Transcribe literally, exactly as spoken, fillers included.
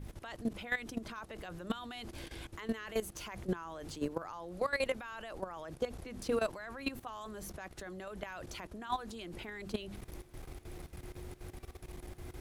button parenting topic of the moment, and that is technology. We're all worried about it. We're all addicted to it. Wherever you fall on the spectrum, no doubt technology and parenting